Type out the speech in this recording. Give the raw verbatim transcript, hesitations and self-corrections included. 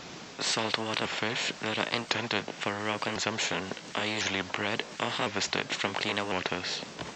Saltwater fish that are intended for raw consumption are usually bred or harvested from cleaner waters.